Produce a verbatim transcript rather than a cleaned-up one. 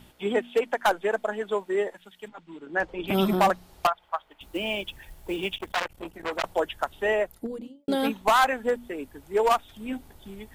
de receita caseira para resolver essas queimaduras, né? Tem gente uhum. que fala que faz pasta de dente, tem gente que fala que tem que jogar pó de café, urina. Tem várias receitas. E eu afirmo que